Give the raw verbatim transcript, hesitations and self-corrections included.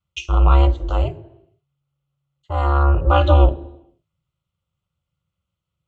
مش معايا في الدايت، فبرضه